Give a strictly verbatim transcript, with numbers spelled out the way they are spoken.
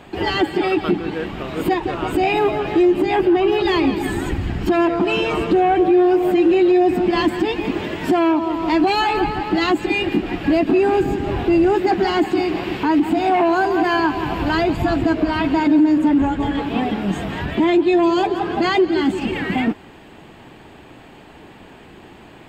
Plastic save, will save many lives. So please don't use single-use plastic. So avoid plastic, refuse to use the plastic and save all the lives of the plant animals and water animals. Thank you all. Ban plastic. Thank you.